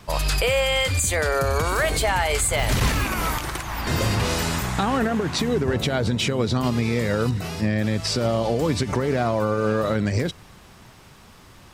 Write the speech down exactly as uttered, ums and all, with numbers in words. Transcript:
It's Rich Eisen. Hour number two of the Rich Eisen Show is on the air, and it's uh, always a great hour in the history.